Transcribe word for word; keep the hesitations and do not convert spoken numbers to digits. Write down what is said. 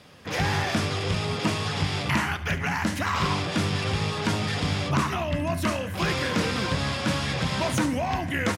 I know what you're thinking, but you won't get